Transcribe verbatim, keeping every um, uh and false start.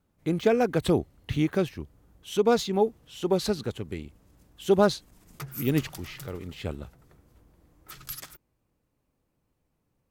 انشاءاللہ گژھو ٹھیٖک حض چھُ صُبحس یِمو صُبحس حض گژھو بیٚیہِ صُبحس یِنٕچ کوٗشِش کرو انشاءاللہ